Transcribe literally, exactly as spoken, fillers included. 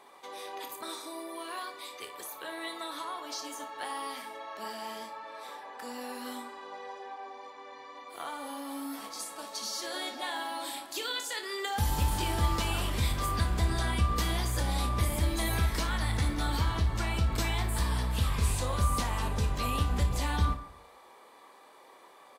That's my whole world. They whisper in the hallway, she's a bad, bad girl. Oh, I just thought you should know. You should know. It's you and me. There's nothing like this. This Americana and the heartbreak prince. So sad we paint the town.